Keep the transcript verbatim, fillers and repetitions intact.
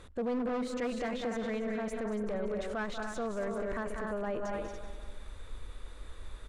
The wind blew straight dashes of rain across the window, which flashed silver as they passed through the light.